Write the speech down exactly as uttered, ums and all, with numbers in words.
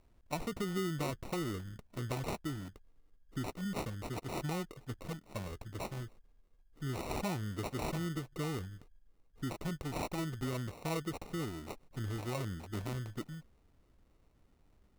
offer to ruin thy toiling and thy speed, whose incense is the smoke of the campfire to the south, whose song is the sound of going, whose temples stand beyond the farthest hills, and his lands behind the east.